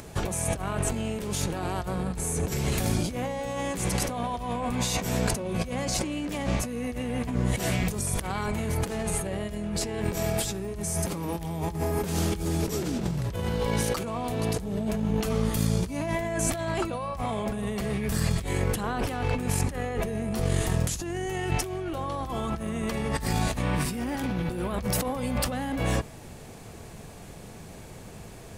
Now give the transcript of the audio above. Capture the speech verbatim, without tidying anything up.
Ostatni już raz. Jest ktoś, kto jeśli nie ty, dostanie w prezencie wszystko. W krok tłum nieznajomych, tak jak my wtedy przytulonych. Wiem, byłam twoim tłem.